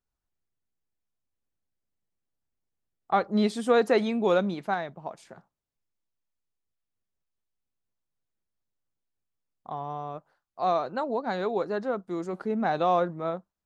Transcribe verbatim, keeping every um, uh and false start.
啊，你是说在英国的米饭也不好吃？哦，呃，那我感觉我在这，比如说可以买到什么